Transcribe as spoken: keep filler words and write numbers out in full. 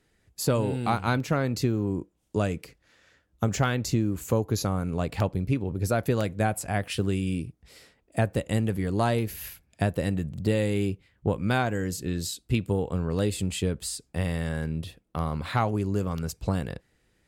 So mm. I, I'm trying to like, I'm trying to focus on like helping people, because I feel like that's actually at the end of your life, at the end of the day, what matters is people and relationships and um, how we live on this planet.